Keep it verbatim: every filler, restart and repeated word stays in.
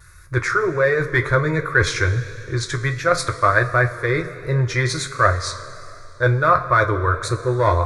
The true way of becoming a Christian is to be justified by faith in Jesus Christ, and not by the works of the law.